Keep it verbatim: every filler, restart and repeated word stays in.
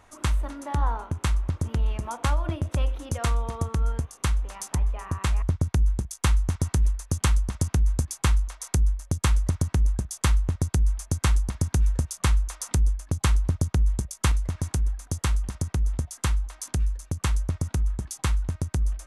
Sendal. Nih, mau tahu nih cekidot? Lihat aja ya.